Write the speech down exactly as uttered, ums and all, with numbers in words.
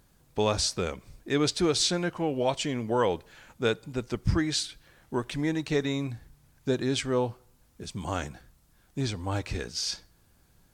bless them. It was to a cynical, watching world that, that the priests were communicating that Israel is mine. These are my kids.